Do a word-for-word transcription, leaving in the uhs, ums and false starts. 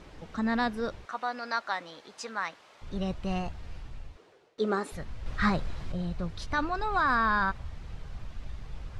必ずカバンの中にいちまい入れています。はい。えーと、着たものは